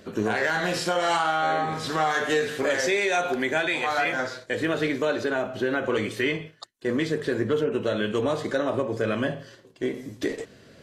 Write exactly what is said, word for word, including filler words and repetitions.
Εσύ, άκου Μιχάλη, εσύ, εσύ μας έχεις βάλει σε ένα, σε ένα υπολογιστή και εμείς ξεδιπλώσαμε το ταλέντο μας και κάναμε αυτό που θέλαμε και, και...